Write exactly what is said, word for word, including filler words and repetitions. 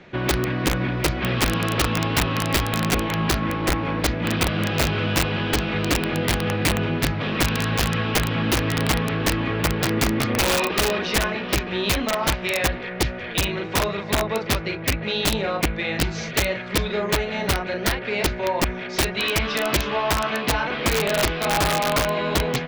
But they picked me up instead. Through the ringing of the night before, said the engine's run and got a vehicle.